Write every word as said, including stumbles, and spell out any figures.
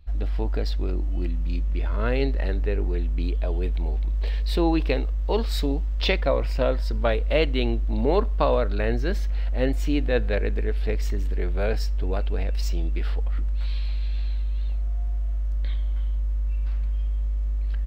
the focus will, will be behind, and there will be a with movement. So we can also check ourselves by adding more power lenses and see that the red reflex is reversed to what we have seen before.